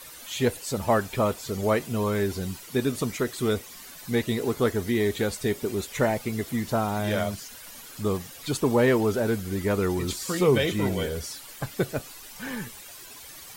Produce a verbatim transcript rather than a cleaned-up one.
shifts and hard cuts and white noise, and they did some tricks with making it look like a V H S tape that was tracking a few times. Yeah. The just the way it was edited together was so genius.